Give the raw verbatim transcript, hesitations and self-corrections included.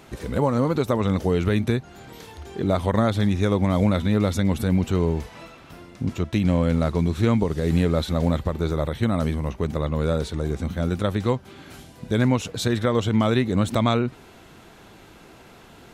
diciembre. Bueno, de momento estamos en el jueves veinte. La jornada se ha iniciado con algunas nieblas. Tenga usted mucho, mucho tino en la conducción porque hay nieblas en algunas partes de la región. Ahora mismo nos cuentan las novedades en la Dirección General de Tráfico. Tenemos seis grados en Madrid, que no está mal.